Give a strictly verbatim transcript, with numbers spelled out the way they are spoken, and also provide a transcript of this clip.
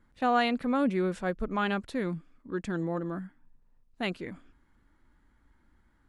"Shall I incommode you if I put mine up too?" returned Mortimer. "Thank you."